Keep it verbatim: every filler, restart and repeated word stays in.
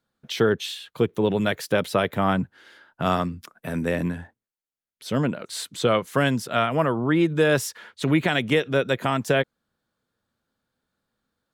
church, click the little next steps icon, um, and then sermon notes. So friends, uh, I want to read this so we kind of get the, the context.